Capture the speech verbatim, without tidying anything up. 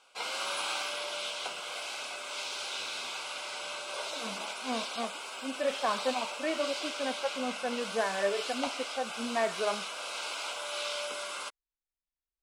Mm, mm, mm. Interessante, no, credo che questo in effetti non sia il mio genere, perché a me se c'è in mezzo la